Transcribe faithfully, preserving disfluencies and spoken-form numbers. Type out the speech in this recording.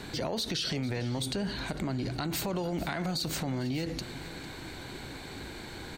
nicht ausgeschrieben werden musste, hat man die Anforderungen einfach so formuliert,